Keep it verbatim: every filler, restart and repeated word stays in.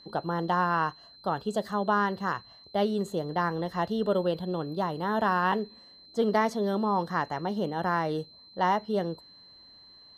กับมารดาก่อนที่จะเข้าบ้านค่ะได้ยินเสียงดังนะคะที่บริเวณถนนใหญ่หน้าร้านจึงได้ชะเง้อมองค่ะแต่ไม่เห็นอะไรและเพียง